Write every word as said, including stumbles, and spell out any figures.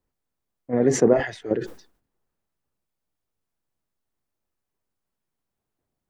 انا لسه باحث وعرفت.